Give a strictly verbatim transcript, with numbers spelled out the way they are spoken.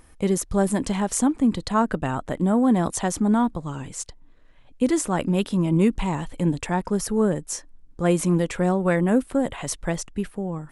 It is pleasant to have something to talk about that no one else has monopolized. It is like making a new path in the trackless woods, blazing the trail where no foot has pressed before.